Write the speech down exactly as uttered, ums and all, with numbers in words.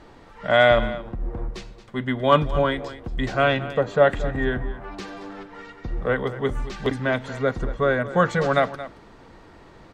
Um, we'd be one point behind Başakşehir here, right, with, with, with these matches left to play. Unfortunately, we're not